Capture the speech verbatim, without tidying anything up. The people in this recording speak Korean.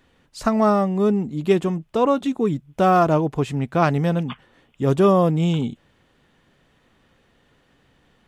상황은 이게 좀 떨어지고 있다라고 보십니까? 아니면은 여전히